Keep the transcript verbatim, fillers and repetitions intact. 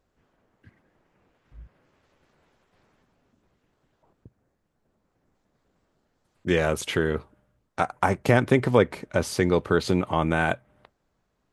Yeah, it's true. I, I can't think of like a single person on that